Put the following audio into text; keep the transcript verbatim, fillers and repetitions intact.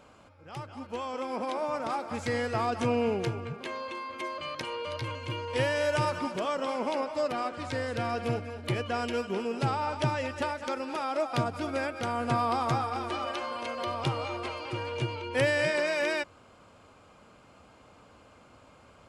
রাখবো রাখছে লাজু એ રાખ ભરો તો રાખશે રાજુ કેદાન ગુણ લાગાય ઠાકર મારો હાથ વેટાણા